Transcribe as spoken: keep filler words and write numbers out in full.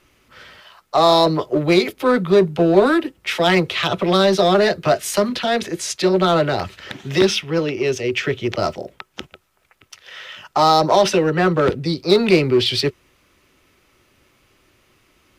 Um, wait for a good board, try and capitalize on it, but sometimes it's still not enough. This really is a tricky level. Um, also, remember, the in-game boosters, if